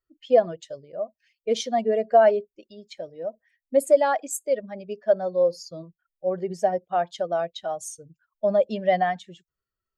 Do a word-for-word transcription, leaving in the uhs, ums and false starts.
piyano çalıyor. Yaşına göre gayet de iyi çalıyor. Mesela isterim hani bir kanal olsun, orada güzel parçalar çalsın, ona imrenen çocuk